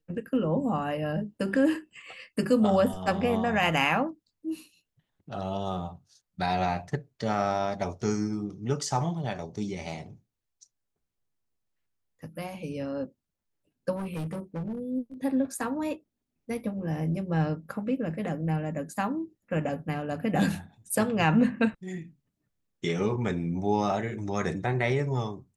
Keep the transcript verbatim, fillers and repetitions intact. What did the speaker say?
tôi cứ lỗ hoài à. tôi cứ tôi cứ mua xong cái nó ra Ờ, đảo. ờ, bà là thích ờ, đầu tư lướt sóng hay là đầu tư dài hạn? Thật ra thì ờ, tôi thì tôi cũng thích lướt sóng ấy, nói chung là, nhưng mà không biết là cái đợt nào là đợt sóng rồi đợt nào là cái đợt À, sóng ngầm. kiểu mình mua ở mua đỉnh bán đáy đúng không?